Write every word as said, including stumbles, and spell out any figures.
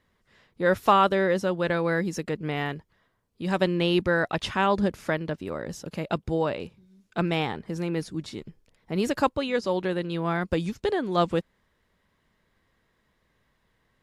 Your father is a widower. He's a good man. You have a neighbor, a childhood friend of yours, okay? A boy, a man. His name is Woo-jin. And he's a couple years older than you are, but you've been in love with